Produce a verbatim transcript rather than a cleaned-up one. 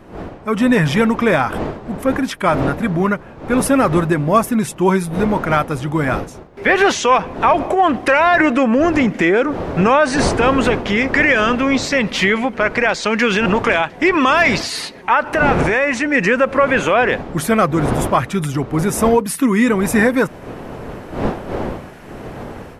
é o de energia nuclear, o que foi criticado na tribuna pelo senador Demóstenes Torres, do Democratas de Goiás. Veja só, ao contrário do mundo inteiro, nós estamos aqui criando um incentivo para a criação de usina nuclear. E mais, através de medida provisória. Os senadores dos partidos de oposição obstruíram e se revestaram